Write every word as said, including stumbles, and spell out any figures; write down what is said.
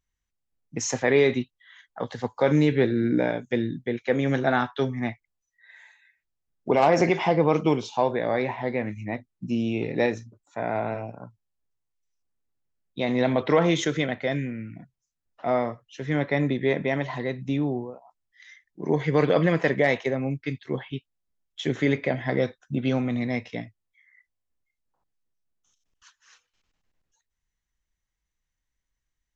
بالسفرية دي، أو تفكرني بال... بال... بالكام يوم اللي أنا قعدتهم هناك. ولو عايز أجيب حاجة برضو لأصحابي أو أي حاجة من هناك دي لازم. ف يعني لما تروحي شوفي مكان، اه شوفي مكان بيبيع بيعمل الحاجات دي و... وروحي برضو قبل ما ترجعي كده، ممكن تروحي تشوفي لك كام حاجات تجيبيهم من هناك يعني.